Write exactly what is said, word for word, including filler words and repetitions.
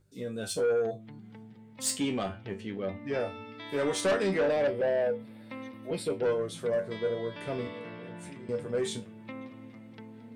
in this whole schema, if you will. Yeah. Yeah, we're starting to get a lot of uh, whistleblowers, for lack of a better word, coming and feeding information